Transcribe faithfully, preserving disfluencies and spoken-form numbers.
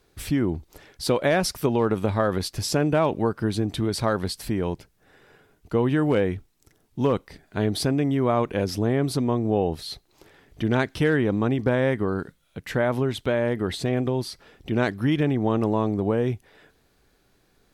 few. So ask the Lord of the harvest to send out workers into his harvest field. Go your way. Look, I am sending you out as lambs among wolves. Do not carry a money bag or a traveler's bag or sandals. Do not greet anyone along the way.